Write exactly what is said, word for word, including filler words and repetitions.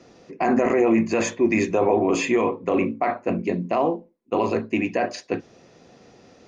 Han de realitzar estudis d'avaluació de l'impacte ambiental de les activitats tecnològiques.